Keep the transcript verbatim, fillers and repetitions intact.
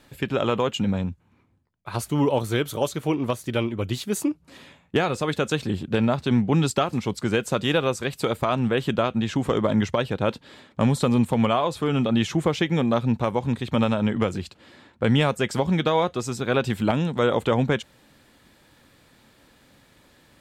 Viertel aller Deutschen immerhin. Hast du auch selbst rausgefunden, was die dann über dich wissen? Ja, das habe ich tatsächlich, denn nach dem Bundesdatenschutzgesetz hat jeder das Recht zu erfahren, welche Daten die Schufa über einen gespeichert hat. Man muss dann so ein Formular ausfüllen und an die Schufa schicken und nach ein paar Wochen kriegt man dann eine Übersicht. Bei mir hat sechs Wochen gedauert, das ist relativ lang, weil auf der Homepage